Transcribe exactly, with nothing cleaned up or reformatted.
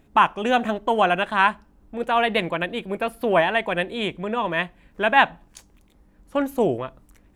ปักเลื่อมทั้งตัวแล้วนะคะมึงจะเอาอะไรเด่นกว่านั้นอีกมึงจะสวยอะไรกว่านั้นอีกมึงนึกออกไหมแล้วแบบส้นสูงอะ